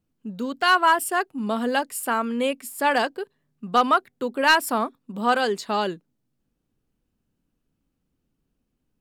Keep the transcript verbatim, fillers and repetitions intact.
दूतावासक महलक सामनेक सड़क बमक टुकड़ासँ भरल छल।